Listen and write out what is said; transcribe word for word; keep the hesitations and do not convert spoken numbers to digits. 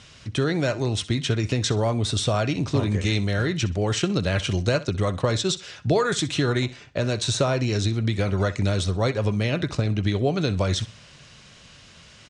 during that little speech that he thinks are wrong with society, including okay. gay marriage, abortion, the national debt, the drug crisis, border security, and that society has even begun to recognize the right of a man to claim to be a woman and vice versa.